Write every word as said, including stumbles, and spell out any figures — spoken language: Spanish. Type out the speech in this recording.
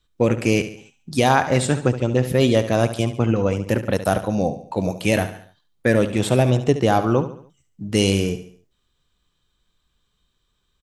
porque ya eso es cuestión de fe y ya cada quien pues lo va a interpretar como, como quiera. Pero yo solamente te hablo de